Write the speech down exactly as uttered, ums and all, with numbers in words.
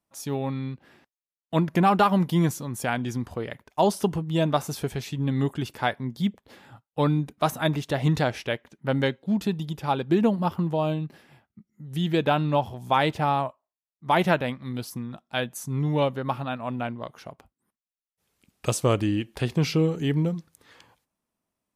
Und genau darum ging es uns ja in diesem Projekt. Auszuprobieren, was es für verschiedene Möglichkeiten gibt und was eigentlich dahinter steckt. Wenn wir gute digitale Bildung machen wollen, wie wir dann noch weiter weiterdenken müssen, als nur, wir machen einen Online-Workshop. Das war die technische Ebene.